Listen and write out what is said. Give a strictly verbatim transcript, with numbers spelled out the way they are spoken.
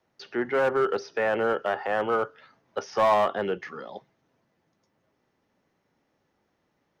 screwdriver, a spanner, a hammer, a saw, and a drill.